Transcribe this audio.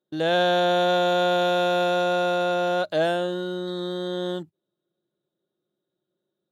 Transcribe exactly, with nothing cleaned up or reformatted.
لا أنت